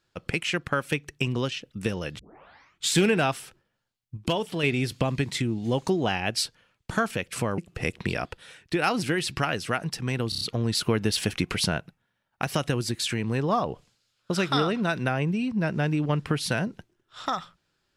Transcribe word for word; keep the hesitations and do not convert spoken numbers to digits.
a picture-perfect English village. Soon enough, both ladies bump into local lads, perfect for a pick-me-up. Dude, I was very surprised. Rotten Tomatoes only scored this fifty percent. I thought that was extremely low. I was like, huh. Really? Not ninety? Not ninety-one percent? Huh.